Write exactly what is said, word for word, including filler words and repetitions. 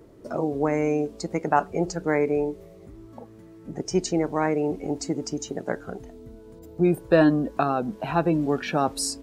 a way to think about integrating the teaching of writing into the teaching of their content. We've been um, having workshops